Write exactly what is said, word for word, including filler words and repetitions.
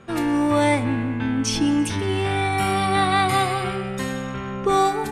问青天。